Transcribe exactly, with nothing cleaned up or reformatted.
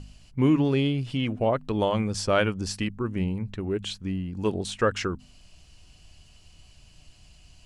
Moodily, he walked along the side of the steep ravine to which the little structure